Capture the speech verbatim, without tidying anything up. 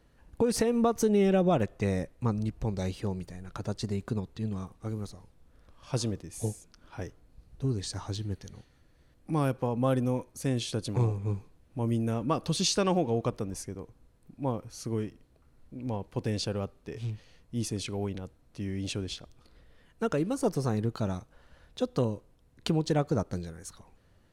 こういう選抜に選ばれて、まあ、日本代表みたいな形で行くのっていうのは影村さん初めてです。はい。どうでした初めての。まあやっぱ周りの選手たちも、うんうん、まあ、みんな、まあ、年下の方が多かったんですけど、まあすごい、まあ、ポテンシャルあって、うん、いい選手が多いなっていう印象でした。なんか今里さんいるからちょっと気持ち楽だったんじゃないですか。